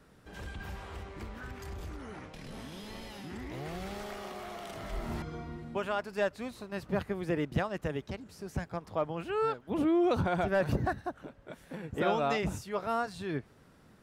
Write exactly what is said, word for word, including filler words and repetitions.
Bonjour à toutes et à tous, on espère que vous allez bien. On est avec Calypso cinquante-trois, bonjour. euh, Bonjour. Tu vas bien? Et on va. est sur un jeu